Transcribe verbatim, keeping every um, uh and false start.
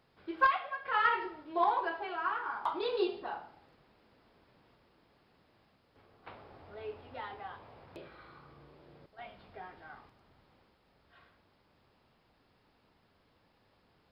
E faz uma cara de monga, sei lá. Me imita. Lady Gaga. Lady Gaga.